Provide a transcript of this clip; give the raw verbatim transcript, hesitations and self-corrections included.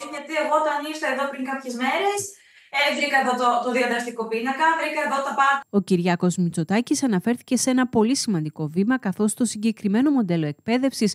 Γιατί εγώ όταν ήρθα εδώ πριν κάποιες μέρες, ε, βρήκα εδώ το, το διαδραστικό πίνακα, βρήκα εδώ τα πάντα. Ο Κυριάκος Μητσοτάκης αναφέρθηκε σε ένα πολύ σημαντικό βήμα, καθώς το συγκεκριμένο μοντέλο εκπαίδευσης